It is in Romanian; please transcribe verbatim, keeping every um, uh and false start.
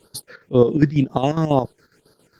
uh, din a